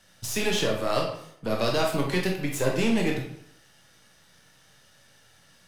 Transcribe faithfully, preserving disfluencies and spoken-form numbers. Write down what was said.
נשיא לשעבר, והוועדה אף נוקטת בצעדים נגד